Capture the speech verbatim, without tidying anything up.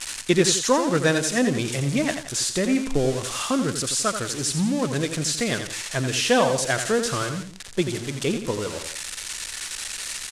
It is stronger than its enemy, and yet the steady pull of hundreds of suckers is more than it can stand, and the shells, after a time, begin to gape a little.